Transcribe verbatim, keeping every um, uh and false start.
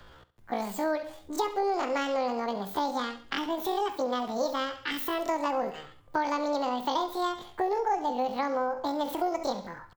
Cruz Azul ya pone una mano en la novena estrella al vencer en la final de ida a Santos Laguna por la mínima diferencia con un gol de Luis Romo en el segundo tiempo.